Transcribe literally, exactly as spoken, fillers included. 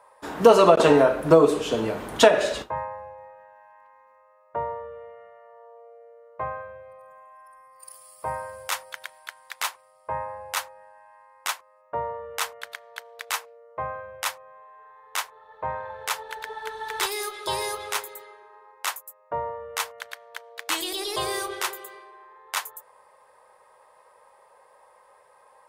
Do zobaczenia, do usłyszenia. Cześć!